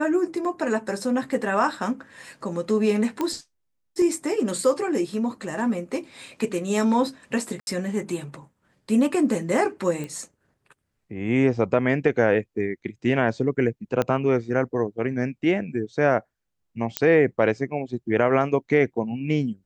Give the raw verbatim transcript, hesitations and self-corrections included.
al último, para las personas que trabajan, como tú bien les pusiste, y nosotros le dijimos claramente que teníamos restricciones de tiempo. Tiene que entender, pues. Sí, exactamente, ca- este, Cristina, eso es lo que le estoy tratando de decir al profesor y no entiende. O sea, no sé, parece como si estuviera hablando, ¿qué? Con un niño.